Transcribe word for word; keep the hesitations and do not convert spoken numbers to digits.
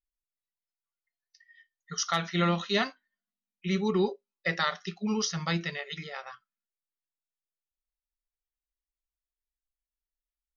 Euskal filologian liburu eta artikulu zenbaiten egilea da.